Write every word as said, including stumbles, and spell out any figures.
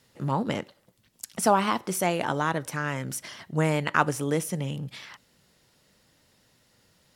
moment. So I have to say, a lot of times when I was listening,